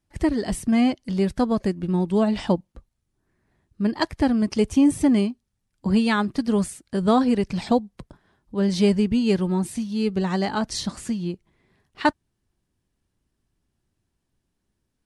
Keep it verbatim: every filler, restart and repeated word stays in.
أكثر الأسماء اللي ارتبطت بموضوع الحب. من أكثر من ثلاثين سنة وهي عم تدرس ظاهرة الحب والجاذبية الرومانسية بالعلاقات الشخصية، حتى